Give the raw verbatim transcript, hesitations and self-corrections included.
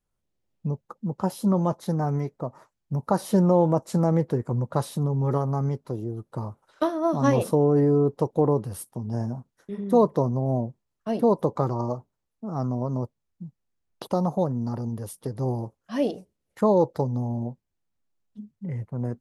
む、昔の街並みか、昔の街並みというか、昔の村並みというか、ああ、あの、はい。そういうところですとね、京うん。都の、はい。京都から、あの、あの北の方になるんですけど、はい。京都の、えっとね、